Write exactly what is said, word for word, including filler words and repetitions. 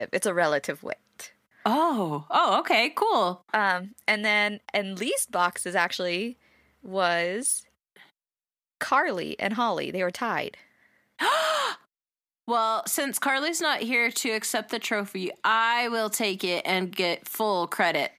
It's a relative weight. Oh, oh, okay, cool. Um, and then in least boxes actually was Carly and Holly. They were tied. Well, since Carly's not here to accept the trophy, I will take it and get full credit